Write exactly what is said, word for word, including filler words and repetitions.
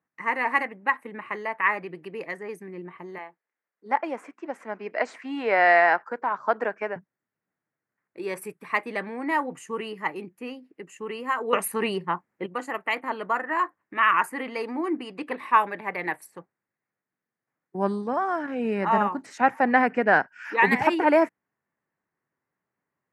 هرا هرا بيتباع في المحلات عادي، بتجيبيه أزايز من المحلات. لأ يا ستي بس ما بيبقاش في قطعة خضرا كده. يا ستي هاتي ليمونة وابشريها أنتِ، ابشريها واعصريها، البشرة بتاعتها اللي برّه مع عصير الليمون بيدّيكِ الحامض هذا نفسه. والله! ده أنا ما آه، كنتش عارفة إنها كده، يعني وبيتحط أي عليها